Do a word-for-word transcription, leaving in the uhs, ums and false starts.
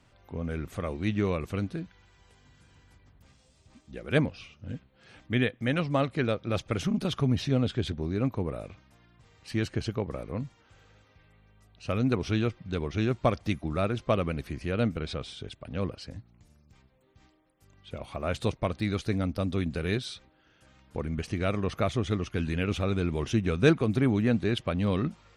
con el fraudillo al frente? Ya veremos, ¿eh? Mire, menos mal que la, las presuntas comisiones que se pudieron cobrar, si es que se cobraron, salen de bolsillos, de bolsillos particulares para beneficiar a empresas españolas, ¿eh? O sea, ojalá estos partidos tengan tanto interés por investigar los casos en los que el dinero sale del bolsillo del contribuyente español